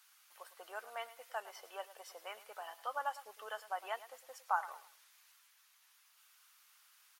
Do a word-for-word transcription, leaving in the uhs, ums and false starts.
Posteriormente establecería el precedente para todas las futuras variantes de Sparrow.